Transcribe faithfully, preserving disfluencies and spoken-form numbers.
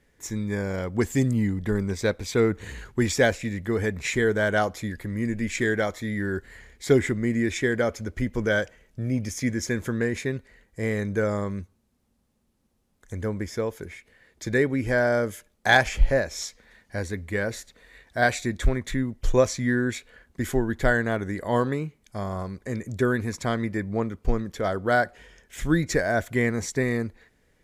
It's in, uh, within you during this episode. We just ask you to go ahead and share that out to your community, share it out to your social media, share it out to the people that need to see this information, and um, and don't be selfish. Today we have Ash Hess as a guest. Ash did twenty-two plus years before retiring out of the Army, um, and during his time he did one deployment to Iraq, three to Afghanistan,